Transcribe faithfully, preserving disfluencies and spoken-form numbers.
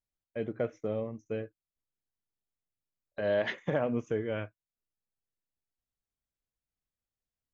A educação, não sei. É, eu não sei. É.